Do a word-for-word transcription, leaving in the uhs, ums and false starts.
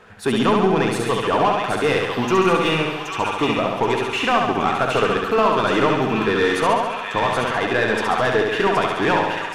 그래서 이런 부분에 있어서 명확하게 구조적인 접근과 거기에서 필요한 부분, 아까처럼 클라우드나 이런 부분들에 대해서 정확한 가이드라인을 잡아야 될 필요가 있고요.